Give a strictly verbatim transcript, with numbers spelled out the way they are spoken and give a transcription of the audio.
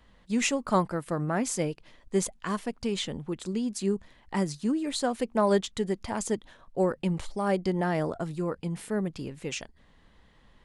You shall conquer for my sake this affectation which leads you, as you yourself acknowledge, to the tacit or implied denial of your infirmity of vision.